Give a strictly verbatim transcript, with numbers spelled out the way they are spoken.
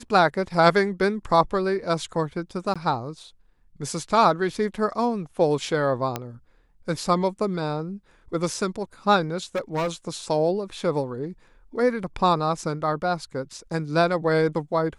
Blackett having been properly escorted to the house, Missus Todd received her own full share of honor, and some of the men, with a simple kindness that was the soul of chivalry, waited upon us and our baskets, and led away the white